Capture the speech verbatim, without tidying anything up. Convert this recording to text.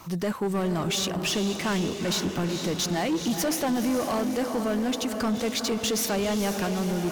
oddechu wolności, o przenikaniu myśli politycznej i co stanowiło o oddechu wolności w kontekście przyswajania kanonu literatury.